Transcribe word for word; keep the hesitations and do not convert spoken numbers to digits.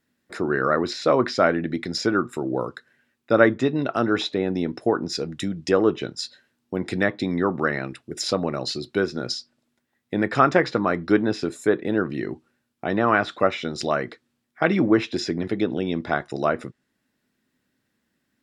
career, I was so excited to be considered for work that I didn't understand the importance of due diligence when connecting your brand with someone else's business. In the context of my Goodness of Fit interview, I now ask questions like, how do you wish to significantly impact the life of